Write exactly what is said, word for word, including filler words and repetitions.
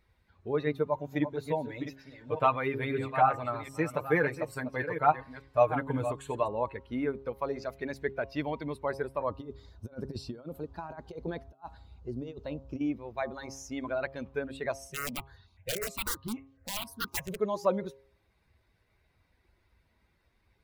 Hoje a gente foi para conferir pessoalmente. Eu tava aí vendo de casa na sexta-feira, a gente tava saindo para ir tocar. Tava vendo que começou com o show da Loki aqui. Então eu falei, já fiquei na expectativa. Ontem meus parceiros estavam aqui, Zaneta e Cristiano. Eu falei, caraca, aí como é que tá? Eles, meu, tá incrível, vibe lá em cima, a galera cantando, chega cedo. E aí eu chego aqui, faço uma partida com nossos amigos.